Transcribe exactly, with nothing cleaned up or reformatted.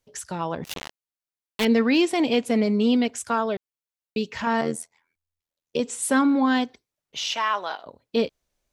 scholarship. And the reason it's an anemic scholarship because it's somewhat shallow. It